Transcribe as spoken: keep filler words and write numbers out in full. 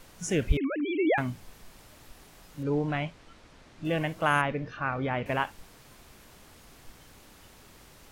สื่อพิมพ์ยังรู้ไหมเรื่องนั้นกลายเป็นข่าวใหญ่ไปละ